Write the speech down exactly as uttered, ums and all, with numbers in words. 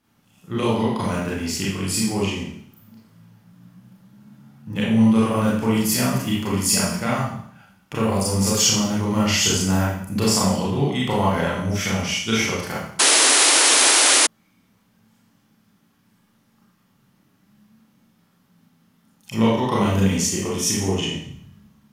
Logo komendantskiej Policji w Łodzi. Nieumundurowany policjant i policjantka prowadzą zatrzymanego mężczyznę do samochodu i pomagają mu wsiąść do środka. Logo Komendy Miejskiej Policji w Łodzi.